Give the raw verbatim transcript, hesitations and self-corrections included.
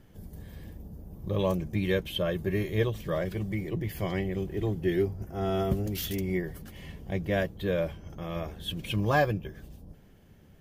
A little on the beat up side, but it, it'll thrive. It'll be it'll be fine. It'll it'll do. Um, let me see here. I got uh, uh, some some lavender.